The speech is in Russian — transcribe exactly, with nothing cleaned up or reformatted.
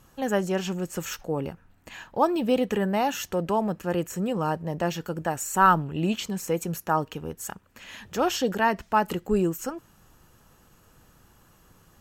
задерживается в школе. Он не верит Рене, что дома творится неладное, даже когда сам лично с этим сталкивается. Джоша играет Патрик Уилсон,